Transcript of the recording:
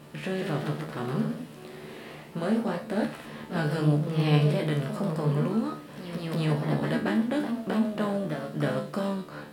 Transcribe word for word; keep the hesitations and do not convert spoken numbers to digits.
rơi vào thực phẩm. Mới qua Tết, mà gần một ngàn gia đình không còn lúa, nhiều hộ đã bán đất, bán trâu, đỡ con